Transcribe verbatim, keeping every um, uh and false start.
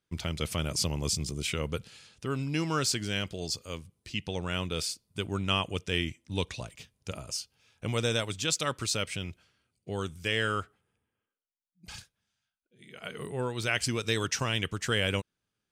Sometimes I find out someone listens to the show, but there are numerous examples of people around us that were not what they looked like to us. And whether that was just our perception or their, or it was actually what they were trying to portray, I don't